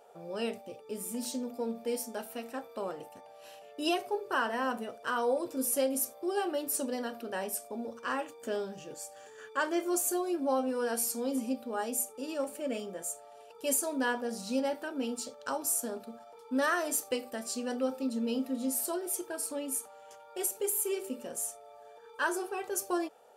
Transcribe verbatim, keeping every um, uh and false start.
a muerte, existe no contexto da fé católica e é comparável a outros seres puramente sobrenaturais como arcanjos. A devoção envolve orações, rituais e oferendas, que são dadas diretamente ao santo na expectativa do atendimento de solicitações específicas. As ofertas podem